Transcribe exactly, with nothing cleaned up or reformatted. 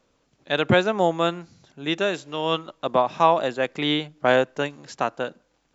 At the present moment little is known about how exactly rioting started